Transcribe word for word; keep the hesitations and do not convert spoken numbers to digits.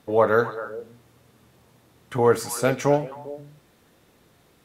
water towards the central